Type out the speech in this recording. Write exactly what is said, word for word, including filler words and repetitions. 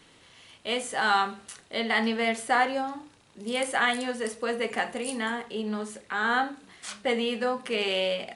Es uh, el aniversario diez años después de Katrina y nos han pedido que